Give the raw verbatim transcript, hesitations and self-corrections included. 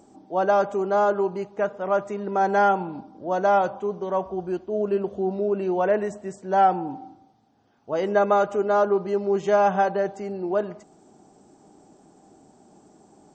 ولا تنال بكثرة المنام ولا تدرك بطول الخمول ولا الاستسلام، وإنما تنال بمجاهدة والتزام